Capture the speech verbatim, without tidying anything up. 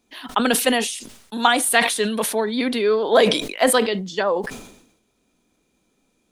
I'm gonna finish my section before you do, like, as like a joke.